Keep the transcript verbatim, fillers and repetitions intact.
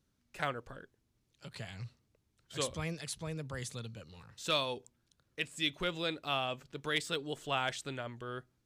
counterpart. Okay. So, explain explain the bracelet a bit more. So, it's the equivalent of the bracelet will flash the number